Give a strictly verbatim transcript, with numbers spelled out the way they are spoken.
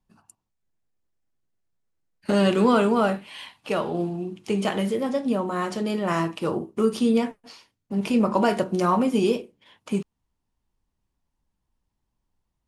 Ờ, đúng rồi, đúng rồi. Kiểu tình trạng đấy diễn ra rất nhiều mà cho nên là kiểu đôi khi nhá, khi mà có bài tập nhóm hay gì ấy